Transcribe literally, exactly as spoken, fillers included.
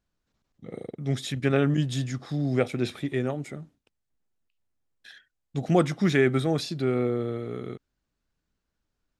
Heu, donc style bien à la midi, du coup, ouverture d'esprit énorme, tu vois? Donc moi, du coup, j'avais besoin aussi de